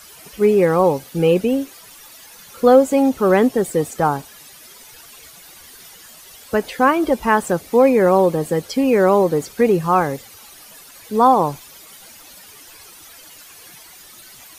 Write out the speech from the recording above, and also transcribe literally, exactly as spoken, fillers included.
Three-year-old, maybe? Closing parenthesis dot. But trying to pass a four-year-old as a two-year-old is pretty hard. Lol.